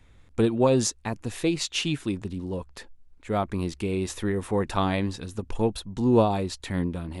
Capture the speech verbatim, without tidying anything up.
But it was at the face chiefly that he looked, dropping his gaze three or four times as the Pope's blue eyes turned on him.